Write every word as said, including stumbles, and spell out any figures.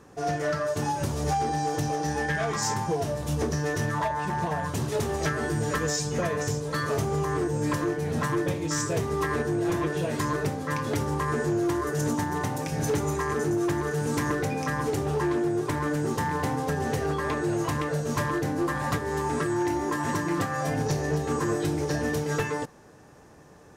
Very simple. Occupy the space. Make your statement. Make your place.